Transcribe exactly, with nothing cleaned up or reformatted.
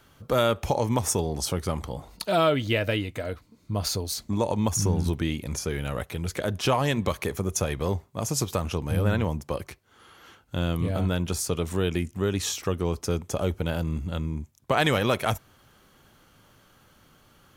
Uh, pot of mussels, for example. Oh, yeah, there you go. Mussels. A lot of mussels mm. will be eaten soon, I reckon. Just get a giant bucket for the table. That's a substantial meal mm. in anyone's book. Um, yeah. And then just sort of really, really struggle to, to open it. and, and But anyway, look, I...